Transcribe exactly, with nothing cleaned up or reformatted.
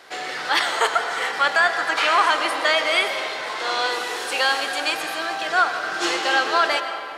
また会った時もハグしたいです。違う道に進むけどこれからも